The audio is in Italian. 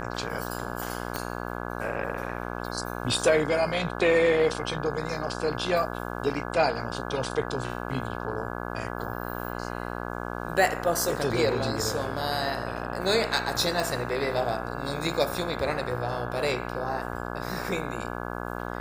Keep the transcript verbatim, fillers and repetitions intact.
certo. Eh, mi stai veramente facendo venire nostalgia dell'Italia, ma sotto l'aspetto vinicolo, ecco, Beh, posso che te devo capirlo, dire? insomma. eh, Noi a, a cena se ne beveva, non dico a fiumi, però ne bevevamo parecchio, eh. Quindi